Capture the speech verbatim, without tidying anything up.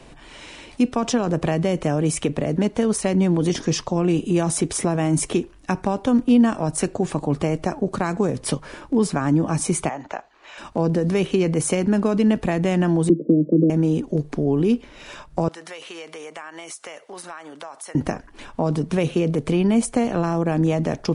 I počela da predaje teorijske predmete u Srednjoj muzičkoj školi Josip Slavenski, a potom i na odseku fakulteta u Kragujevcu u zvanju asistenta. Od dve hiljade sedme. godine predaje na Muzičkoj akademiji u Puli, od dve hiljade jedanaeste. u zvanju docenta, od dve hiljade trinaeste. Laura Mjeda